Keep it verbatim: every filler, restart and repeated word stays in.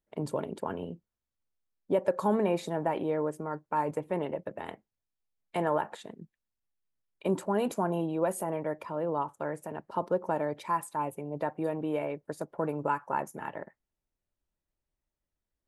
in twenty twenty. Yet the culmination of that year was marked by a definitive event, an election. In twenty twenty, U S Senator Kelly Loeffler sent a public letter chastising the W N B A for supporting Black Lives Matter.